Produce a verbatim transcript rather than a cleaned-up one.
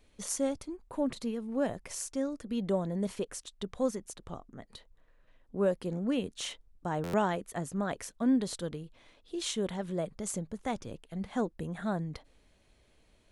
a certain quantity of work still to be done in the fixed deposits department, work in which, by rights as Mike's understudy, he should have lent a sympathetic and helping hand.